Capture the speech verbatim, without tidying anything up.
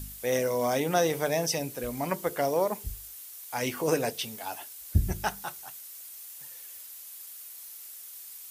Pero hay una diferencia entre humano pecador a hijo de la chingada.